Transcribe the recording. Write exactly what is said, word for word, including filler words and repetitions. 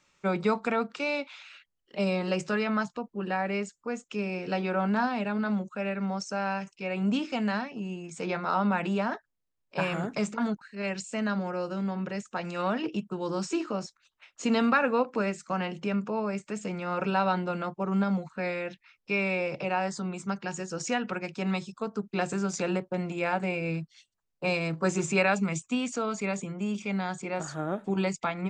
Pero yo creo que eh, la historia más popular es pues que La Llorona era una mujer hermosa que era indígena y se llamaba María. Em, Ajá. Esta mujer se enamoró de un hombre español y tuvo dos hijos. Sin embargo, pues con el tiempo este señor la abandonó por una mujer que era de su misma clase social, porque aquí en México tu clase social dependía de, eh, pues si si eras mestizo, si eras indígena, si eras Ajá. full español.